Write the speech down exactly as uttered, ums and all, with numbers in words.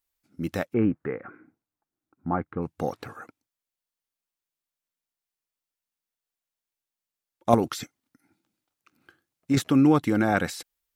Mitä ei tee. Michael Porter. Aluksi. Istun nuotion ääressä